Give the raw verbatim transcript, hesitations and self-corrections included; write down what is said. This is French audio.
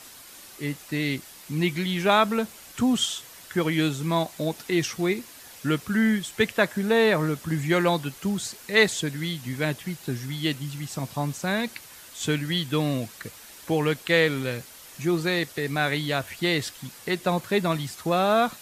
été négligeables. Tous, curieusement, ont échoué. Le plus spectaculaire, le plus violent de tous est celui du vingt-huit juillet mille huit cent trente-cinq, celui donc pour lequel Giuseppe Maria Fieschi est entré dans l'histoire